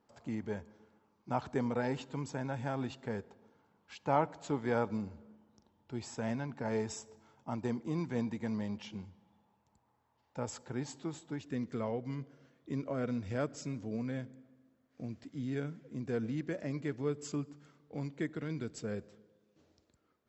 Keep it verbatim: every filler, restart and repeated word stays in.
gebe, nach dem Reichtum seiner Herrlichkeit, stark zu werden durch seinen Geist an dem inwendigen Menschen, dass Christus durch den Glauben in euren Herzen wohne und ihr in der Liebe eingewurzelt und gegründet seid.